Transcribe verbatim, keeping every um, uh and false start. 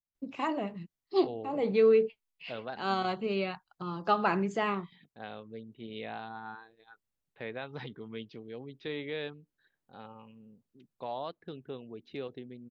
khá là khá là Ồ, vui. ở bạn Ờ, thì ờ, còn bạn thì sao? ờ, mình thì à, thời gian rảnh của mình chủ yếu mình chơi game. Ờ, có thường thường buổi chiều thì mình